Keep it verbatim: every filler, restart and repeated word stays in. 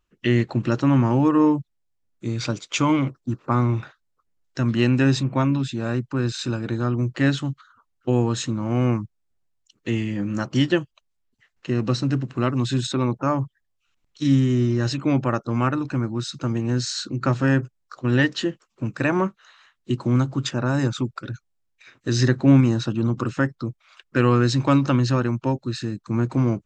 eh, con plátano maduro, eh, salchichón y pan. También de vez en cuando, si hay, pues se le agrega algún queso o si no, eh, natilla, que es bastante popular, no sé si usted lo ha notado. Y así como para tomar, lo que me gusta también es un café con leche, con crema y con una cucharada de azúcar. Ese sería como mi desayuno perfecto, pero de vez en cuando también se varía un poco y se come como